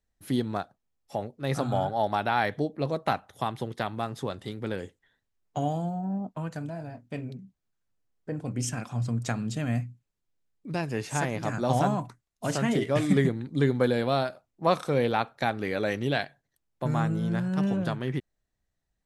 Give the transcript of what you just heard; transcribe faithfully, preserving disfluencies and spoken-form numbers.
ฟิล์มอะของในสมองออกมาได้ปุ๊บแล้วก็ตัดความทรงจำบางส่วนทิ้งไปเลยอ๋ออ๋อจำได้แล้วเป็นเป็นผลปีศาจความทรงจำใช่ไหมน่าจะใช่สักครับแล้วอย่างอ๋อซันอ๋อใช่ ซันจิก็ลืมลืมไปเลยว่าว่าเคยรักกันหรืออะไรนี่แหละป เระมาณนี้นะออถ้าผมจำไม่ผิด